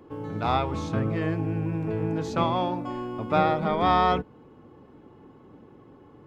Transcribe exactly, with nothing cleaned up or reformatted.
And I was singing the song about how I